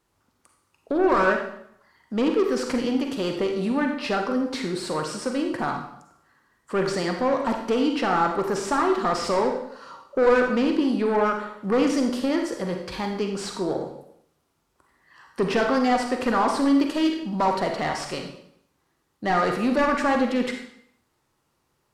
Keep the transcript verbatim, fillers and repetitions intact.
Or maybe this can indicate that you are juggling two sources of income. For example, a day job with a side hustle, or maybe you're raising kids and attending school. The juggling aspect can also indicate multitasking. Now, if you've ever tried to do